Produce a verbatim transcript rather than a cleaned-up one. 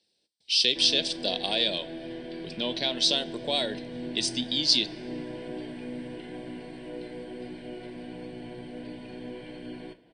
Shapeshift dot i o. With no account or sign up required, it's the easiest.